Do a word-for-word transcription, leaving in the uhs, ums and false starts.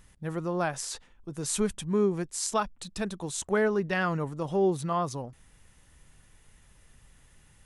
Nevertheless, with a swift move, it slapped a tentacle squarely down over the hole's nozzle.